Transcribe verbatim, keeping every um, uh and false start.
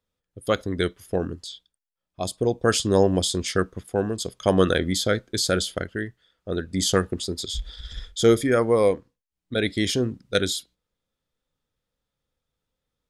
affecting their performance. Hospital personnel must ensure performance of common I V site is satisfactory under these circumstances. So if you have a medication that is